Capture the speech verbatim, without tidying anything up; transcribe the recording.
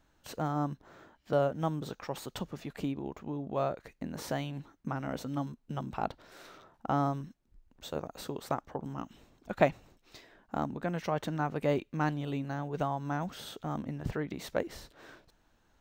um, the numbers across the top of your keyboard will work in the same manner as a num numpad. Um, so that sorts that problem out. Okay, um, we're going to try to navigate manually now with our mouse um, in the three D space.